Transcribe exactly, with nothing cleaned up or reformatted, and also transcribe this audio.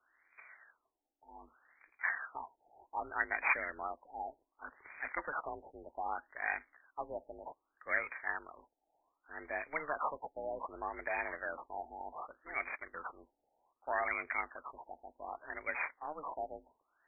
Um, I'm, I'm not sure, Mark. Uh, I, I think it stems from the fact that uh, I grew up in a great family. And uh, when you got six boys and the mom and dad in a very small house, you know, just been doing quarreling and conflicts and stuff like that. And it was always settled